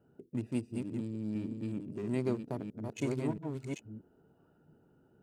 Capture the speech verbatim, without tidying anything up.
difícil y, y tiene que gustar muchísimo.